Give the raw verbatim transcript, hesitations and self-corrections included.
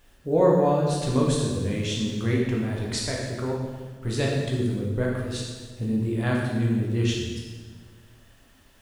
War was, to most of the nation, a great dramatic spectacle presented to them at breakfast and in the afternoon editions.